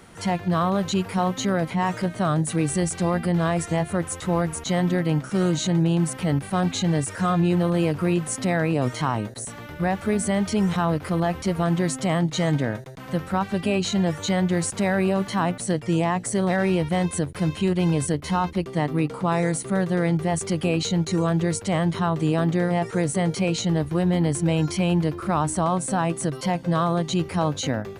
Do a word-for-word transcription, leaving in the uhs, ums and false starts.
Technology culture of hackathons resist organized efforts towards gendered inclusion. Memes can function as communally agreed stereotypes, representing how a collective understands gender. The propagation of gender stereotypes at the axillary events of computing is a topic that requires further investigation to understand how the underrepresentation of women is maintained across all sites of technology culture.